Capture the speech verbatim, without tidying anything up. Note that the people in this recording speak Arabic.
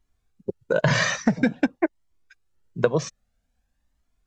ده بص،